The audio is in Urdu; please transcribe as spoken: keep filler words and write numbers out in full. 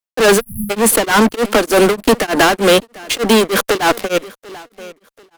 علیہ السلام کے فرزندوں کی تعداد میں شدید اختلاف ہے۔